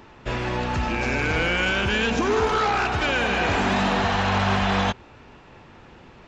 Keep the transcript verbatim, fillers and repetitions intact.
It is Rodman!